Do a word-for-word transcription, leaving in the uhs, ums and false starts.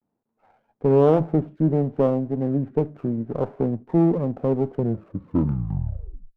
There are also student zones and elite factories offering pool and table tennis facilities.